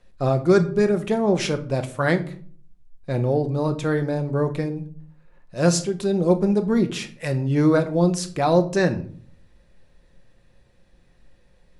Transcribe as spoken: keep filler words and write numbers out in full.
"A good bit of generalship, that, Frank," an old military man broke in. "Esterton opened the breach, and you at once galloped in."